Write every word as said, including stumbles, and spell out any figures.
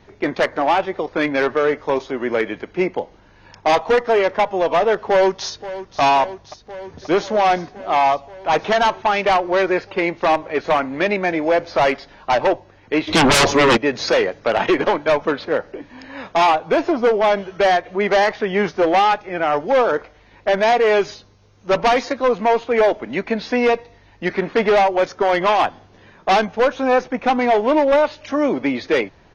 and technological thing that are very closely related to people. Uh, quickly, a couple of other quotes. Uh, this one, uh, I cannot find out where this came from. It's on many, many websites. I hope H G Wells really did say it, but I don't know for sure. Uh, this is the one that we've actually used a lot in our work, and that is, the bicycle is mostly open. You can see it. You can figure out what's going on. Unfortunately, that's becoming a little less true these days.